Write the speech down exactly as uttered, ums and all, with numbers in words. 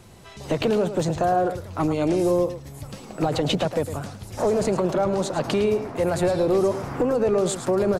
Y aquí les voy a presentar a mi amigo la chanchita Pepa. Hoy nos encontramos aquí en la ciudad de Oruro. Uno de los problemas